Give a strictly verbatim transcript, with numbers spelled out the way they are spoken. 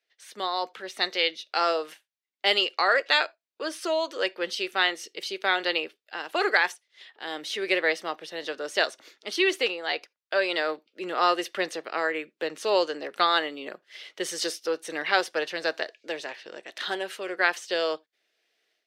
small percentage of any art that was sold. Like when she finds, if she found any uh, photographs, um, she would get a very small percentage of those sales. And she was thinking like, oh, you know, you know, all these prints have already been sold and they're gone, and, you know, this is just what's in her house. But it turns out that there's actually like a ton of photographs still.